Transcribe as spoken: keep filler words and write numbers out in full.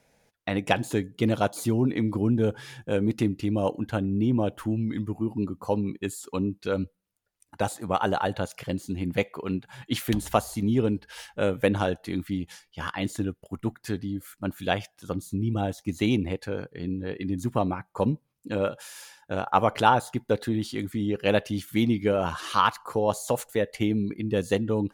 eine ganze Generation im Grunde äh, mit dem Thema Unternehmertum in Berührung gekommen ist und ähm, das über alle Altersgrenzen hinweg. Und ich finde es faszinierend, äh, wenn halt irgendwie ja einzelne Produkte, die man vielleicht sonst niemals gesehen hätte, in, in den Supermarkt kommen. Äh, äh, aber klar, es gibt natürlich irgendwie relativ wenige Hardcore-Software-Themen in der Sendung.